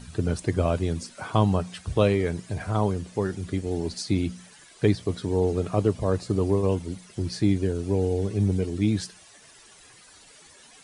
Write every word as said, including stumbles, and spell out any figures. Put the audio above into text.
domestic audience, how much play and, and how important people will see Facebook's role in other parts of the world. We, we see their role in the Middle East.